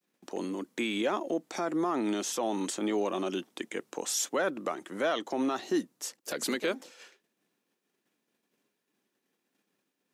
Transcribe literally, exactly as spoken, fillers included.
på Nordea och Per Magnusson, senioranalytiker på Swedbank. Välkomna hit. Tack så mycket.